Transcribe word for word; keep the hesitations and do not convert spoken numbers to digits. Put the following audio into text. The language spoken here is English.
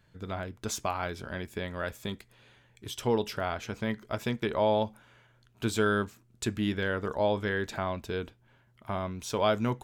that I despise or anything, or I think is total trash. I think I think they all deserve to be there. They're all very talented. Um, so I have no